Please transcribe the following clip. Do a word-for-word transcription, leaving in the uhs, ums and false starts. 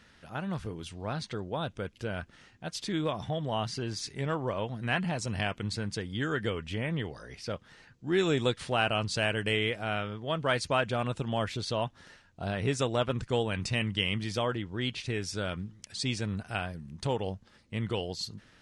I don't know if it was rust or what, but uh, that's two uh, home losses in a row, and that hasn't happened since a year ago, January. So really looked flat on Saturday. Uh, one bright spot, Jonathan Marchessault. Uh, his eleventh goal in ten games. He's already reached his um, season uh, total in goals.